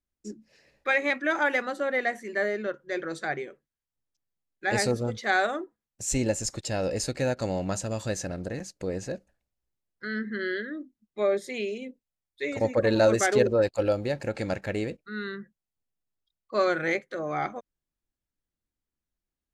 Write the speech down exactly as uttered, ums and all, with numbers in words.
Por ejemplo, hablemos sobre la Silda del, Or- del Rosario. ¿Las has Esos son. escuchado? Sí, las he escuchado. Eso queda como más abajo de San Andrés, ¿puede ser? Ujú. Pues sí, sí, Como sí, por el como lado por Barú. izquierdo de Colombia, creo que Mar Caribe. Mm, correcto, abajo.